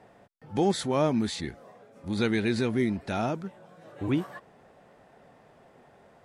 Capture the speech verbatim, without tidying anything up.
Bonsoir, monsieur. Vous avez réservé une table? Oui.